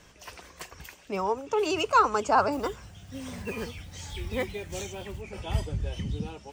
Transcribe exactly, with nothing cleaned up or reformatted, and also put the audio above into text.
नहीं ओम तो नहीं भी काम मचा है ना।